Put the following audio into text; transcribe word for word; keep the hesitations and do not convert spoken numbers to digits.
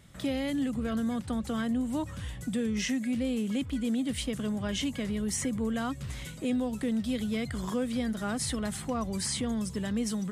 Le gouvernement tentant à nouveau de juguler l'épidémie de fièvre hémorragique à virus Ebola, et Morgan Guiriec reviendra sur la foire aux sciences de la Maison Blanche.